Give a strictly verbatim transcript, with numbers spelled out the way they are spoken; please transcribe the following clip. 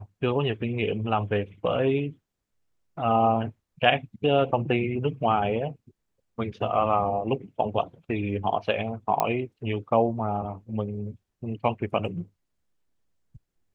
chưa có nhiều kinh nghiệm làm việc với ờ, các ờ, công ty nước ngoài á. Mình sợ là lúc phỏng vấn thì họ sẽ hỏi nhiều câu mà mình không kịp phản ứng.